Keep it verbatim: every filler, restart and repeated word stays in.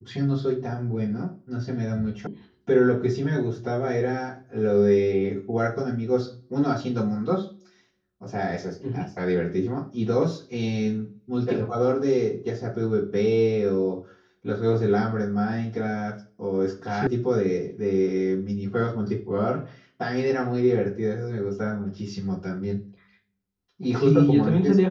pues yo no soy tan bueno, no se me da mucho, pero lo que sí me gustaba era lo de jugar con amigos, uno, haciendo mundos, o sea, eso es- Ujú. está divertísimo, y dos, en Claro. multijugador de ya sea PvP o los juegos del hambre en Minecraft o Sky, tipo de, de minijuegos multijugador, también era muy divertido, esos me gustaban muchísimo también. Y justo Sí, yo como también dices, solía